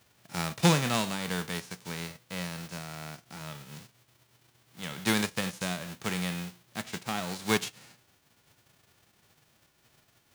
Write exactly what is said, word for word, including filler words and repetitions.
uh, pulling an all-nighter, basically, and, uh, um, you know, doing the thin set and putting in extra tiles, which